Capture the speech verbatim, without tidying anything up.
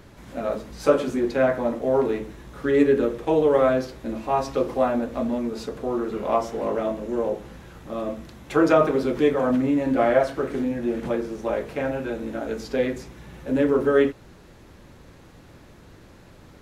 uh, such as the attack on Orly, created a polarized and hostile climate among the supporters of Asala around the world. Um, turns out there was a big Armenian diaspora community in places like Canada and the United States, and they were very